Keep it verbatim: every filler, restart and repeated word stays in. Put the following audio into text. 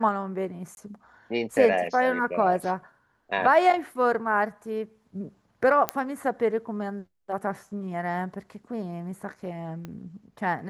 Ma non benissimo. Mi Senti, interessa, fai mi una piace. cosa, Eh, vai a informarti, mh, però fammi sapere come è andata a finire, eh, perché qui mi sa che, mh, cioè,